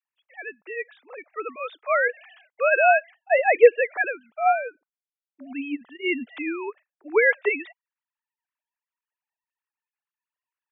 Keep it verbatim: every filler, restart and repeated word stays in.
kind of dicks, like, for the most part. But, uh, I, I guess that kind of, uh, leads into where things